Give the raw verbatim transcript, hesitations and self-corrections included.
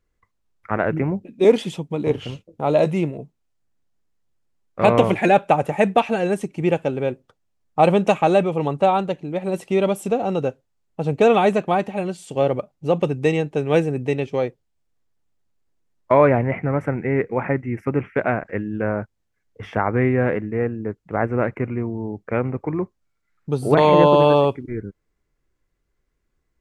على قديمه. القرش ثم ممكن. القرش على قديمه. حتى في اه. الحلاقه بتاعتي احب احلق الناس الكبيره، خلي بالك. عارف انت الحلاق بيبقى في المنطقه عندك اللي بيحلق الناس الكبيره، بس ده انا ده. عشان كده انا عايزك معايا تحلق الناس الصغيره بقى، ظبط الدنيا انت، نوازن الدنيا شويه. اه يعني احنا مثلا ايه، واحد يصاد الفئة ال- الشعبية اللي هي اللي بتبقى عايزة بقى كيرلي والكلام ده كله، وواحد ياخد الناس بالظبط. الكبيرة.